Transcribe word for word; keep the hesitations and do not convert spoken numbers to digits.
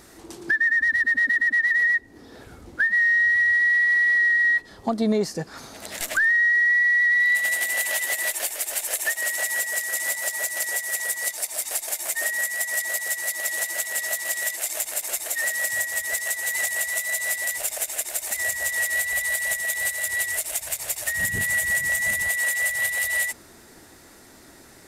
Und die nächste.